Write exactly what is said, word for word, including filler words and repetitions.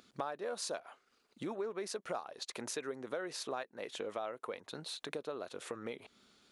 My dear sir, you will be surprised, considering the very slight nature of our acquaintance, to get a letter from me.